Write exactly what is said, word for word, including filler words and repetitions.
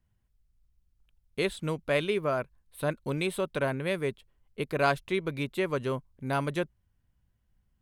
ਇਸ ਨੂੰ ਪਹਿਲੀ ਵਾਰ ਸੰਨ ਉੱਨੀ ਸੌ ਤਿਰਨਵੇਂ ਵਿੱਚ ਇੱਕ ਰਾਸ਼ਟਰੀ ਬਗ਼ੀਚੇ ਵਜੋਂ ਨਾਮਜ਼ਦ